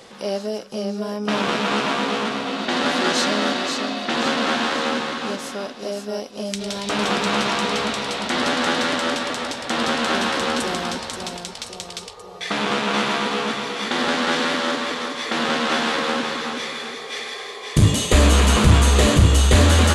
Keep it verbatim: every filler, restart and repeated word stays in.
Ever in my mind, vision, you're forever in my mind.